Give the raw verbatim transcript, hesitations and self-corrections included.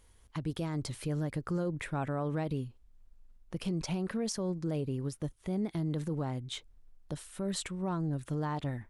I began to feel like a globetrotter already. The cantankerous old lady was the thin end of the wedge, the first rung of the ladder.